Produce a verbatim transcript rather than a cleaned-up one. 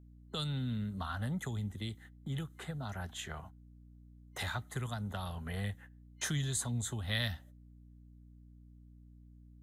어떤 많은 교인들이 이렇게 말하죠. 대학 들어간 다음에 주일 성수해.